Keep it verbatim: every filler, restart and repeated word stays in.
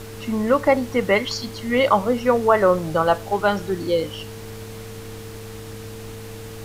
est une localité belge située en région wallonne, dans la province de Liège.